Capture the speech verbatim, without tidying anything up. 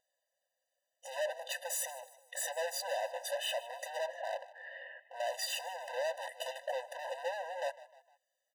E era do tipo assim, você vai zoar, mas vai achar muito engraçado. Mas tinha um brother que ele comprou uma